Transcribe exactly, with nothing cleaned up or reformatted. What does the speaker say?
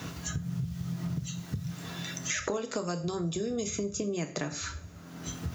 сколько в одном дюйме сантиметров